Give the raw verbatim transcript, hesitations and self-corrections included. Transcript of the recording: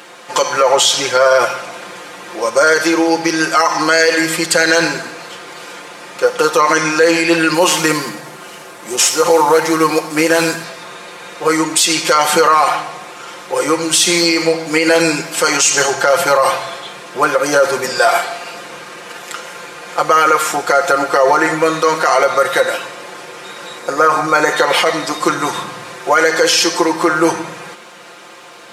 قبل عسرها وبادروا بالأعمال فتنا كقطع الليل المظلم يصبح الرجل مؤمنا ويمسي كافرا ويمسي مؤمنا فيصبح كافرا والعياذ بالله. أبا لفكاتنك ولمن على بركنا. اللهم لك الحمد كله ولك الشكر كله